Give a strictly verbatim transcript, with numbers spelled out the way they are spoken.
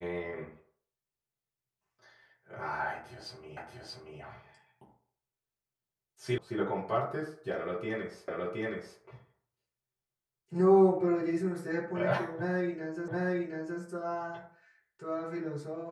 Eh, ay, Dios mío, Dios mío. Si, si lo compartes, ya no lo tienes, ya no lo tienes. No, pero Jason, usted se pone con una adivinanza, una adivinanza toda, toda filosófica.